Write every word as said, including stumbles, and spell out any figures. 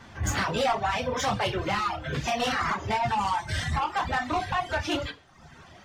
สถานที่เอาไว้คุณผู้ชมไปดูได้ใช่ไหมคะแน่นอนพร้อมกับนำรูปปั้นกระทิง